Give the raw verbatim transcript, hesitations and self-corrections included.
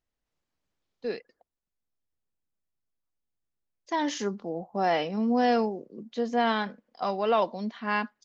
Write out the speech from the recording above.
对，暂时不会，因为我就像呃，我老公他